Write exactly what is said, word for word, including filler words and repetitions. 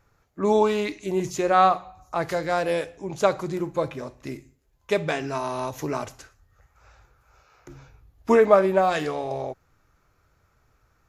lui inizierà a cagare un sacco di rupacchiotti. Che bella full art. Pure il marinaio